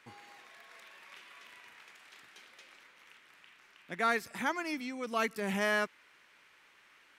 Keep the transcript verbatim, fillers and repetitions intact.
Now, guys, how many of you would like to have